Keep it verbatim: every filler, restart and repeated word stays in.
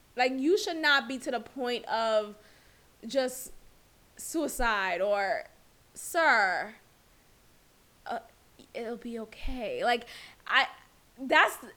Like, you should not be to the point of just suicide or, sir, uh, it'll be okay. Like, I, that's,